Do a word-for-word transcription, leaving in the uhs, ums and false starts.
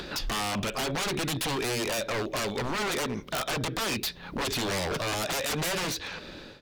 Uh, but I want to get into a, a, a, a really a, a debate with you all, uh, and that is